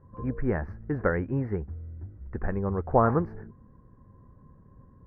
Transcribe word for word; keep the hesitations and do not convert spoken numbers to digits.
U P S is very easy. Depending on requirements,